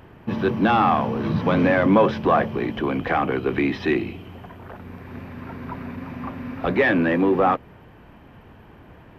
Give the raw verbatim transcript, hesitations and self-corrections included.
that now is when they're most likely to encounter the V C. Again, they move out